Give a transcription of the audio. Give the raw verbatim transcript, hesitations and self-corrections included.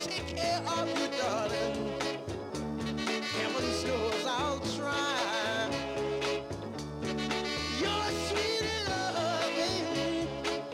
take care of you, darling. Heaven knows I'll try. Your sweet